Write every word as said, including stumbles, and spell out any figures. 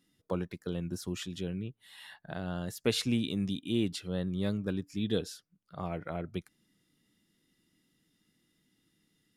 political and the social journey, uh, especially in the age when young Dalit leaders are are big.